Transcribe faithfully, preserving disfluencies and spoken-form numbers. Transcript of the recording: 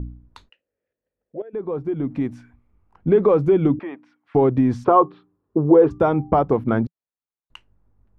Where Lagos dey locate? Lagos dey locate for the southwestern part of Nigeria.